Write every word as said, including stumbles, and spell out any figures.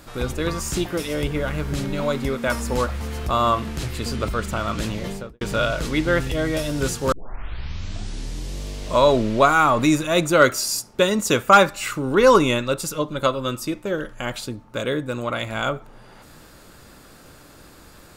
this. There's a secret area here. I have no idea what that's for. Um, actually, this is the first time I'm in here. So there's a rebirth area in this world. Oh wow, these eggs are expensive. Five trillion. Let's just open a couple of them and see if they're actually better than what I have.